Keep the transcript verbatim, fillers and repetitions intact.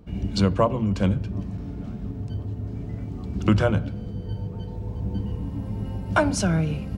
Is there a problem, Lieutenant? Lieutenant? I'm sorry.